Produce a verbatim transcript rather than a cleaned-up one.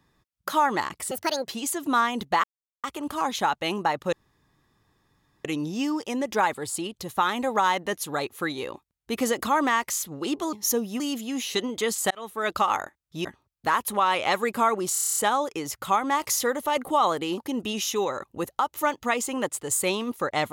CarMax is putting peace of mind back in car shopping by putting you in the driver's seat to find a ride that's right for you. Because at CarMax, we believe so you believe you shouldn't just settle for a car. You, that's why every car we sell is CarMax certified quality. You can be sure with upfront pricing that's the same for every